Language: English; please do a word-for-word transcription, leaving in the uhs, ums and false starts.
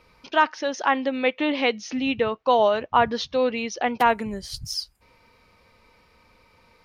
Praxis and the Metalheadz leader Kor are the story's antagonists.